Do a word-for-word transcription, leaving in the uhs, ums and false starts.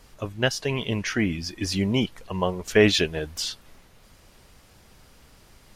of nesting in trees is unique among phasianids.